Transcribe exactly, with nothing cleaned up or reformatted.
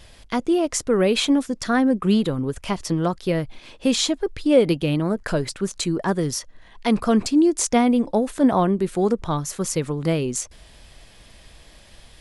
At the expiration of the time agreed on with Captain Lockyer, his ship appeared again on the coast with two others, and continued standing off and on before the pass for several days.